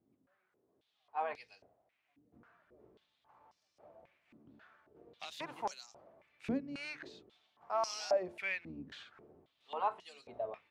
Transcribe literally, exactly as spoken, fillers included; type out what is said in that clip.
A ver qué tal. Así fuera. Fénix. Ay, Fénix. Hola, yo lo quitaba.